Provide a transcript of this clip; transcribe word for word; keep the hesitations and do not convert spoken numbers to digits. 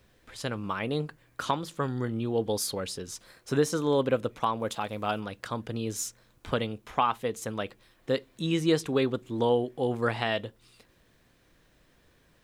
percent of mining comes from renewable sources. So this is a little bit of the problem we're talking about in like companies putting profits and like the easiest way with low overhead